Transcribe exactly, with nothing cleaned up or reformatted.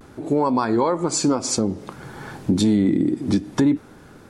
Com a maior vacinação de, de tríplice